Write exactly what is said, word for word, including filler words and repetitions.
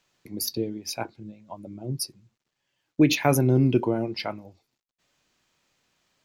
mysterious happening on the mountain, which has an underground channel.